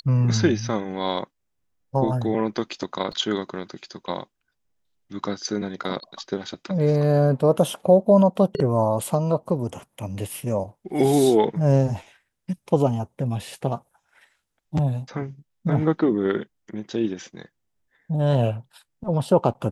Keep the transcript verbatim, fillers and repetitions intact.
う臼井さん。んは高はい。校の時とか中学の時とか部活何かしてらっしゃったんですか？えーと、私、高校の時は山岳部だったんですよ。おおー、えー、登山やってました。えー山、山ね岳部めっちゃいいですね。ええ面白かった